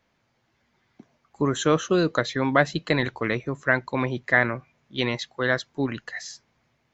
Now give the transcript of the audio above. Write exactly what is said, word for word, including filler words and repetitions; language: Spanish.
Cursó su educación básica en el Colegio Franco Mexicano y en escuelas públicas.